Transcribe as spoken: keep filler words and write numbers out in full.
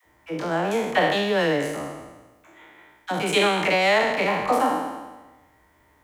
que todavía está tibio de eso. Nos hicieron creer que las cosas